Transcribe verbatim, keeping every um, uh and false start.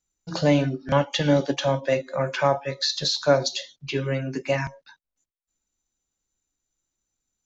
Hill claimed not to know the topic or topics discussed during the Gap.